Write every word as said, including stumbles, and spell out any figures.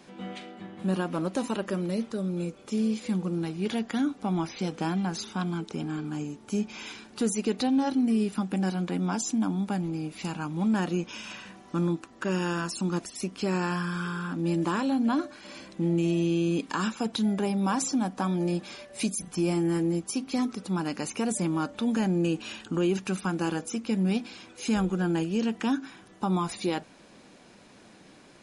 Miarabanao tafaraka aminay eto amin'ity fiangonana iraka mpamafiadana azy fanantenana ity. Toezika trana ary ny fampianaran-dray masina momba ny fiarahamonina ary manomboka songatsika mendalana ny afatry ny ray masina tamin'ny fitsidihanany tsika teto Madagasikara izay mahatonga ny lohahevitra fandarantsika ny hoe fiangonana iraka mpamafiadana.